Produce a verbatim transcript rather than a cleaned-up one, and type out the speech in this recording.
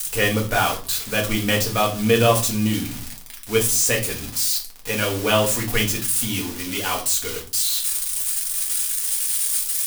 came about that we met about mid-afternoon with seconds in a well-frequented field in the outskirts.